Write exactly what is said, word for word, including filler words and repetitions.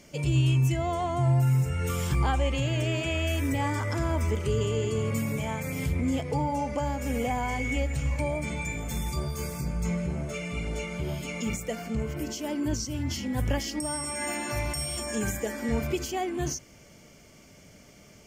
идет, а время, а время не убавляет ход. И вздохнув печально, женщина прошла, и вздохнув печально,